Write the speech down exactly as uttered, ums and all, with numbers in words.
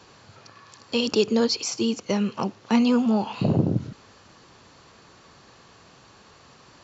They did not see them anymore.